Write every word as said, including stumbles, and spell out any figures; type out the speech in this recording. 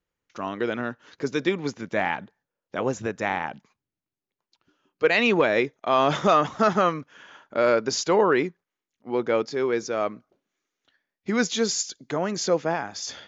stronger than her, because the dude was the dad. That was the dad. But anyway, uh, uh, the story we'll go to is um, he was just going so fast.